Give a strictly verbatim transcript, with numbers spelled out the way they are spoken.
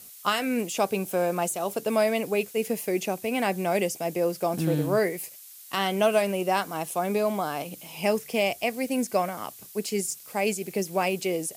I'm shopping for myself at the moment weekly for food shopping, and I've noticed my bill's gone through mm. the roof. And not only that, my phone bill, my healthcare, everything's gone up, which is crazy because wages